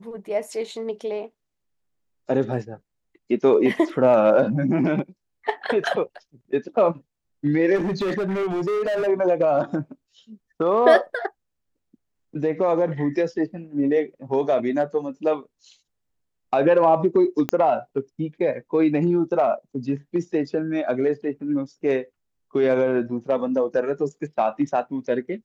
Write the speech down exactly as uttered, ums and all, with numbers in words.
भूतिया स्टेशन निकले। अरे भाई साहब, ये तो ये तो थोड़ा ये तो ये तो मेरे सिचुएशन में मुझे ही डर लगने लगा। तो देखो, अगर भूतिया स्टेशन मिले होगा भी ना, तो मतलब अगर वहां पे कोई उतरा तो ठीक है, कोई नहीं उतरा तो जिस भी स्टेशन में, अगले स्टेशन में उसके कोई अगर दूसरा बंदा उतर रहा है तो उसके साथ ही साथ में उतर के